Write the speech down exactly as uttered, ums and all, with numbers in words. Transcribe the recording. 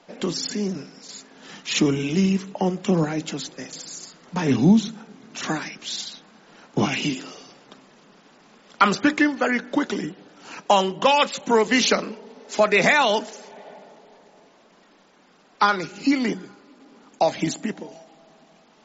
to sins should live unto righteousness, by whose stripes were healed. I'm speaking very quickly on God's provision for the health and healing of his people.